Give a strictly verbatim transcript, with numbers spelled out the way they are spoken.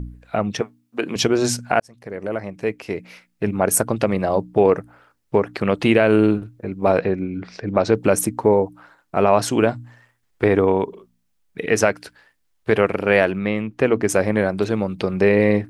a muchas, ve- muchas veces hacen creerle a la gente de que el mar está contaminado por porque uno tira el, el, va- el- el vaso de plástico a la basura, pero exacto, pero realmente lo que está generando ese montón de,